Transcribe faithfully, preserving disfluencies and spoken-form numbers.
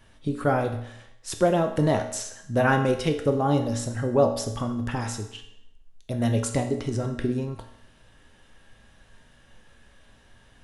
He cried, "Spread out the nets, that I may take the lioness and her whelps upon the passage," and then extended his unpitying